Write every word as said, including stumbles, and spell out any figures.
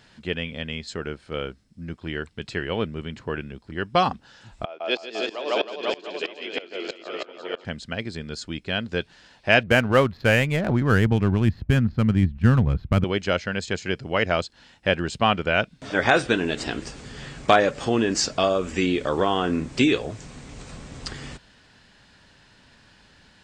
getting any sort of uh, nuclear material and moving toward a nuclear bomb. Uh, this uh, is Times Magazine this weekend that had Ben Rhodes saying, yeah, we were able to really spin some of these journalists. By the way, Josh Earnest yesterday at the White House had to respond to that. There has been an attempt by opponents of the Iran deal